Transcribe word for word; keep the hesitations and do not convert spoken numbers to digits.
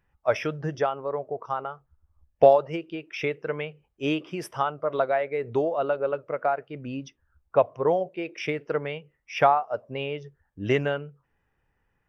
अशुद्ध जानवरों को खाना, पौधे के क्षेत्र में एक ही स्थान पर लगाए गए दो अलग अलग प्रकार के बीज, कपड़ों के क्षेत्र में शाह अतनेज, लिनन